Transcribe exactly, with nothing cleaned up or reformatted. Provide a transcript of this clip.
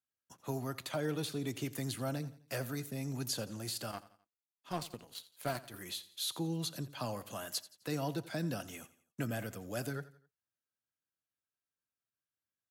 who work tirelessly to keep things running, everything would suddenly stop. Hospitals, factories, schools, and power plants, they all depend on you, no matter the weather